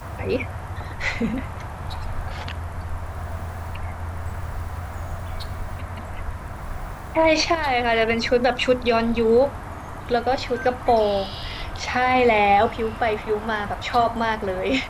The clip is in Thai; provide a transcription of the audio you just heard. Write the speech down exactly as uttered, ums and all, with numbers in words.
ใช่ใช่ค่ะจะเป็นชุดแบบชุดย้อนยุคแล้วก็ชุดกระโปรงใช่แล้วผิวไปผิวมาแบบชอบมากเลย